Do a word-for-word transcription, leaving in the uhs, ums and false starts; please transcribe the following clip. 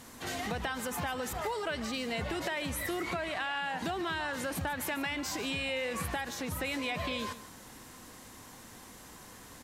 Бо там залишилось пол родини, тут із Туркою, а вдома залишився менш і старший син, який